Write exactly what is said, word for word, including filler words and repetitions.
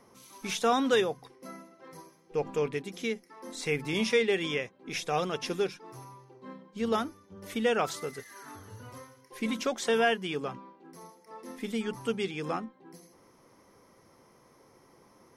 İştahım da yok. Doktor dedi ki, sevdiğin şeyleri ye, iştahın açılır. Yılan file rastladı. Fili çok severdi yılan. Fili yuttu bir yılan.